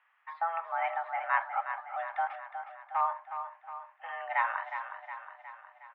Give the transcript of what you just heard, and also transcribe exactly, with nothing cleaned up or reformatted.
Son los modelos de Marte, voltos o gramas.